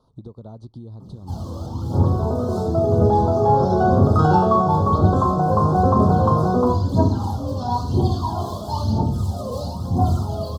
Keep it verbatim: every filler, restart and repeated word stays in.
ఇదొక రాజకీయ హత్య.